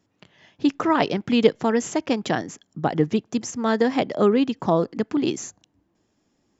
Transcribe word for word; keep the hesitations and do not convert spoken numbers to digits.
He cried and pleaded for a second chance but the victim's mother had already called the police